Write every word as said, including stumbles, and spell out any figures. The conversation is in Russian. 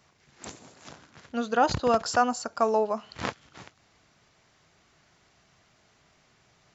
ну здравствуй оксана соколова